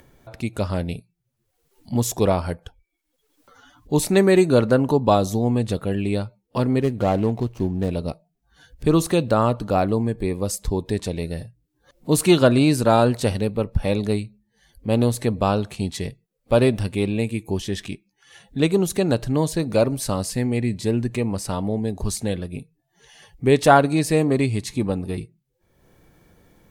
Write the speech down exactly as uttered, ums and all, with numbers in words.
کی کہانی مسکراہٹ۔ اس نے میری گردن کو بازوؤں میں جکڑ لیا اور میرے گالوں کو چومنے لگا، پھر اس کے دانت گالوں میں پیوست ہوتے چلے گئے۔ اس کی غلیظ رال چہرے پر پھیل گئی۔ میں نے اس کے بال کھینچے، پرے دھکیلنے کی کوشش کی، لیکن اس کے نتنوں سے گرم سانسیں میری جلد کے مساموں میں گھسنے لگیں۔ بے چارگی سے میری ہچکی بند گئی۔